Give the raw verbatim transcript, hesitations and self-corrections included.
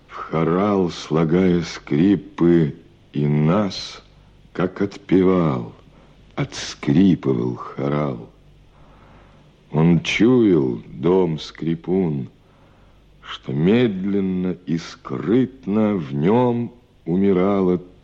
В хорал, слагая скрипы, и нас, как отпевал, отскрипывал хорал. Он чуял, дом скрипун, что медленно и скрытно в нем умирала